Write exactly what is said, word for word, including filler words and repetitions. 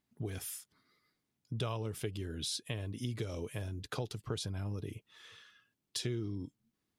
with dollar figures and ego and cult of personality to